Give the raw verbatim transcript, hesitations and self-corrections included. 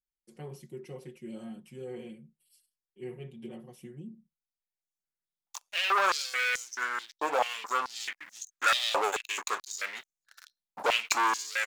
J'espère aussi que toi aussi tu as, tu es heureux de, de l'avoir suivi. Ouais, euh, je- j'étais dans un là avec quelques amis. Donc, euh,